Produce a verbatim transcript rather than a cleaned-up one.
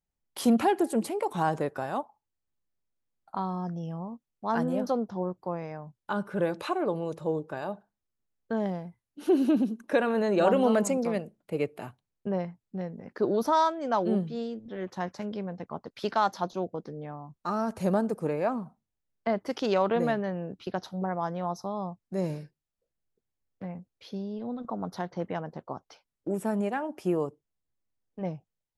긴 팔도 좀 챙겨가야 될까요? 아니요. 아니요. 완전 더울 거예요. 아, 그래요? 팔을 너무 더울까요? 네. 그러면은 여름 완전 옷만 완전. 챙기면 되겠다. 네, 네네. 그 우산이나 음. 우비를 잘 챙기면 될 것 같아요. 비가 자주 오거든요. 아, 대만도 그래요? 네, 특히 네. 여름에는 비가 정말 많이 와서, 네. 네, 비 오는 것만 잘 대비하면 될 것 같아요. 우산이랑 비옷. 네.